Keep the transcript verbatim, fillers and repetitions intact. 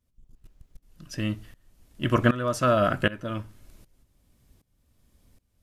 Sí. ¿Y por qué no le vas a Querétaro?